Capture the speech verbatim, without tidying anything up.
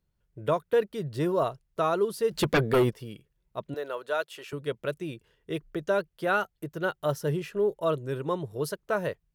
doctor की जिह्वा तालू से चिपक गई थी, अपने नवजात शिशु के प्रति, एक पिता क्या इतना असहिष्णु और निर्मम हो सकता है